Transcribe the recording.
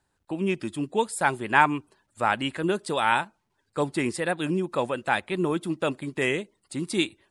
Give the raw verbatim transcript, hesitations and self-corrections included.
cũng như từ Trung Quốc sang Việt Nam và đi các nước châu Á. Công trình sẽ đáp ứng nhu cầu vận tải kết nối trung tâm kinh tế, chính trị